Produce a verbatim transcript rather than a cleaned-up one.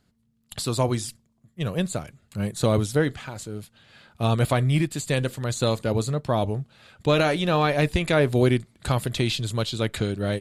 So I was always, you know, inside, right? So I was very passive. Um, if I needed to stand up for myself, that wasn't a problem. But, I, you know, I, I think I avoided confrontation as much as I could, right?